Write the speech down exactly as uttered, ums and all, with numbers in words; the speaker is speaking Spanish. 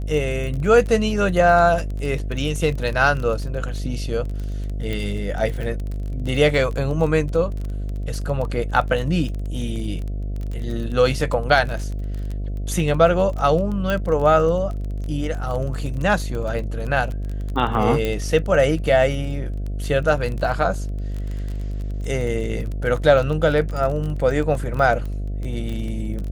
eh, yo he tenido ya experiencia entrenando, haciendo ejercicio. Eh, a diferen- diría que en un momento es como que aprendí y lo hice con ganas. Sin embargo, aún no he probado ir a un gimnasio a entrenar. Ajá. Eh, sé por ahí que hay ciertas ventajas, eh, pero claro, nunca le he aún podido confirmar. Y